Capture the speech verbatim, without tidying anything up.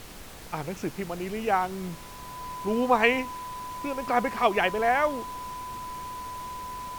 อ่านหนังสือพิมพ์อันนี้หรือยังรู้ไหมเรื่องนั้นกลายเป็นข่าวใหญ่ไปแล้ว